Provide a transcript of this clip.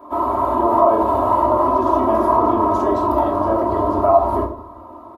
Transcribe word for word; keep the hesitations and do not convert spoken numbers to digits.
You'll probably just a few minutes before the demonstration ends. I think it was about fifty